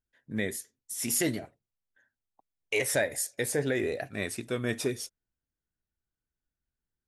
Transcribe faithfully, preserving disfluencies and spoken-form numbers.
Nes- sí, señor. Esa es, esa es la idea. Necesito me eches.